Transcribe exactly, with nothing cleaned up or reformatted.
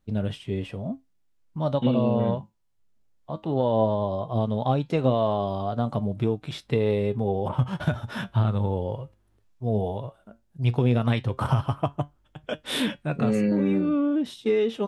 になるシチュエーション。まあだうから、んうん。あとは、あの、相手がなんかもう病気して、もうあの、もう見込みがないとかなんうかそういん。うシチュエーション